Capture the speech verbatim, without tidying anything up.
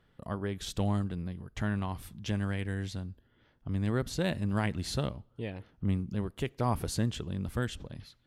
our rig stormed and they were turning off generators, and I mean, they were upset, and rightly so. Yeah. I mean, they were kicked off essentially in the first place.